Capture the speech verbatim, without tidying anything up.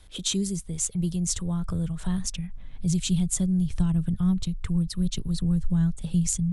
She chooses this and begins to walk a little faster, as if she had suddenly thought of an object towards which it was worthwhile to hasten.